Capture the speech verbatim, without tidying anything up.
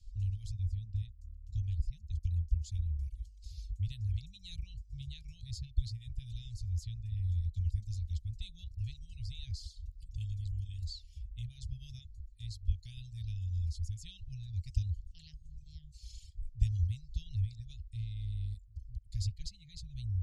una nueva asociación de comerciantes para impulsar el barrio. Miren, Nabil Miñarro, Miñarro es el presidente de la Asociación de Comerciantes del Casco Antiguo. Nabil, muy buenos días. ¿Qué tal, Denis? Buenos días. Eva Svoboda es vocal de la asociación. Hola, Eva, ¿qué tal? Hola, buenos días. De momento, Nabil, Eva, eh, casi casi llegáis a la veintena